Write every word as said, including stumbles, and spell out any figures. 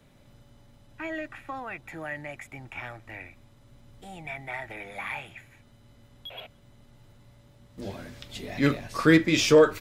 I look forward to our next encounter in another life. What a jackass. You creepy short